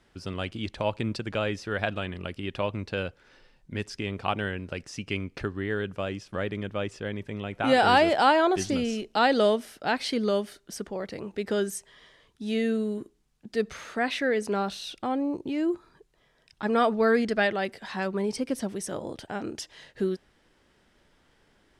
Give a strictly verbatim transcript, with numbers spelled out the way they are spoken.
And like, are you talking to the guys who are headlining? Like, are you talking to Mitski and Connor and like seeking career advice, writing advice or anything like that? Yeah, I, I honestly, business? I love, actually love supporting, because you, the pressure is not on you. I'm not worried about like how many tickets have we sold and who.